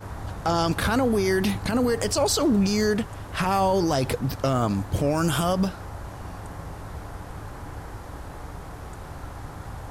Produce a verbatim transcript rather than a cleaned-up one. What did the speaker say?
Um, kind of weird. Kind of weird. It's also weird how, like, um, Pornhub